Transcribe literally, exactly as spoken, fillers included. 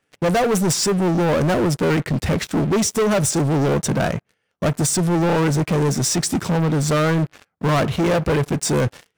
Now, that was the civil law, and that was very contextual. We still have civil law today. Like the civil law is, okay, there's a sixty kilometer zone right here, but if it's a